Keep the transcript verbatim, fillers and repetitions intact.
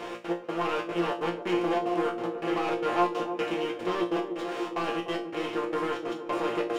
will want to, you know, bring people over and put them out of their house and making utilities, uh, to engage on the rest and stuff like that.